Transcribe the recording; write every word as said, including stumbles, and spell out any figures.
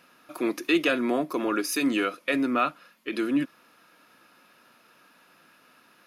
raconte également comment le seigneur Enma est devenu